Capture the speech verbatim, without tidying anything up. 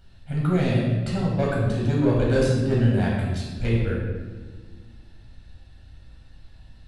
And Grant, tell Buckham to do up a dozen dinner napkins and paper.